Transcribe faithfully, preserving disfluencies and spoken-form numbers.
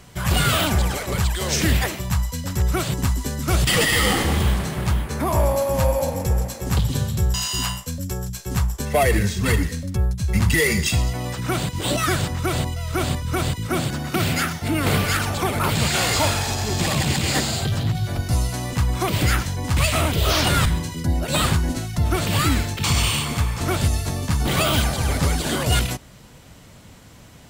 Let's go. Fighters ready. Engage.